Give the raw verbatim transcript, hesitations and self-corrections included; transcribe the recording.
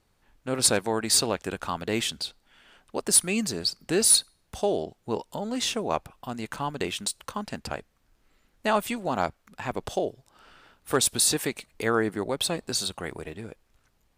Notice I've already selected accommodations. What this means is this poll will only show up on the accommodations content type. Now, if you want to have a poll for a specific area of your website, this is a great way to do it.